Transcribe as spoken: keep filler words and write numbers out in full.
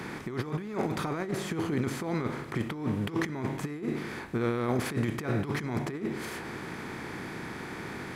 Et aujourd'hui, on travaille sur une forme plutôt documentée, euh, on fait du théâtre documenté.